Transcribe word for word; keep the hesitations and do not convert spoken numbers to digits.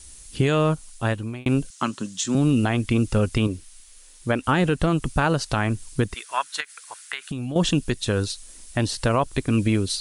Here I remained until June nineteen thirteen, when I returned to Palestine with the object of taking motion pictures and stereopticon views.